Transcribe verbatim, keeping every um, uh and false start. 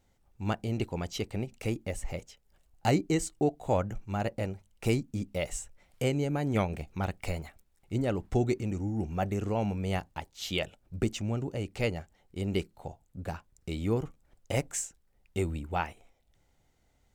ma indiko machiegni K S H. I S O code mar en K E S. En ema nyonge mar Kenya. Inyalo poge e ndururu madirom mia achiel. Bech mwandu ei Kenya indiko ga e yor X ewi Y.